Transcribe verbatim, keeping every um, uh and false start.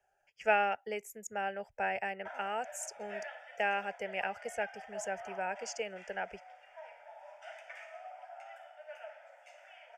Ich war letztens mal noch bei einem Arzt und da hat er mir auch gesagt, ich muss auf die Waage stehen und dann habe ich